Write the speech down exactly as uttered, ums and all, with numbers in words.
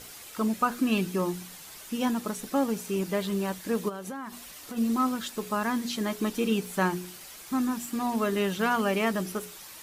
кому похмелью. Яна просыпалась и, даже не открыв глаза, понимала, что пора начинать материться. Она снова лежала рядом со